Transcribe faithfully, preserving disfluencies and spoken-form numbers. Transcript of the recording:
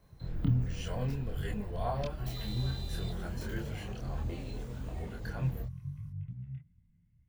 Jean Renoir ging zur französischen Armee und wurde Kampf